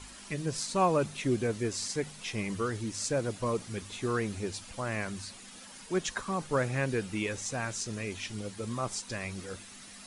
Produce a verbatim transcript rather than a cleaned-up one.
In the solitude of his sick chamber he set about maturing his plans, which comprehended the assassination of the mustanger,